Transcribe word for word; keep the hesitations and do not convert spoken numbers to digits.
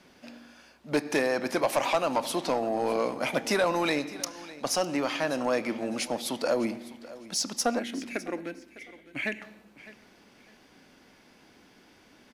بت بتبقى فرحانه مبسوطه. واحنا كتير قوي نقول ايه، بصلي واحيانا واجب ومش مبسوط قوي، بس بتصلي عشان بتحب ربنا، ما حلو.